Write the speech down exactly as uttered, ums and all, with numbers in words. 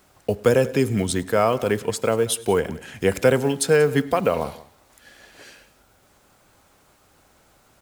operativ muzikál tady v Ostravě spojen. Jak ta revoluce vypadala?